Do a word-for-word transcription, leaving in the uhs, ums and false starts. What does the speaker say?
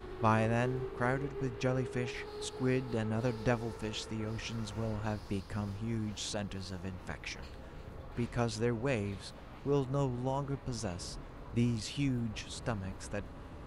By then, crowded with jellyfish, squid, and other devilfish, the oceans will have become huge centers of infection, because their waves will no longer possess these huge stomachs that